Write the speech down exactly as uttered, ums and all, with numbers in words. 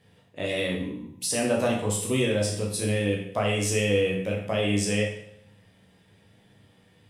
eh, sei andata a ricostruire la situazione paese per paese